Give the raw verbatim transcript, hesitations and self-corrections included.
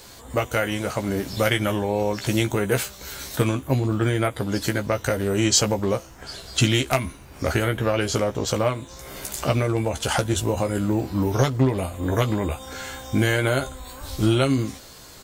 bàkkaar yi nga xam ne bari na lool te ñi ngi koy def te noonu amul lu ñuy nattable ci ne bàkkaar yooyu sabab la ci lii am ndax yonente bi alayhi salaatu wasalaam am na lu mu wax ci xadis boo xam ne lu lu raglu la lu raglu la nee na lam